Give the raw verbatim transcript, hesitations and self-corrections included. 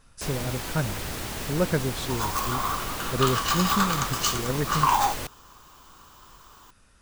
So out of cunning, to look as if she was asleep, but it was blinking and could see everything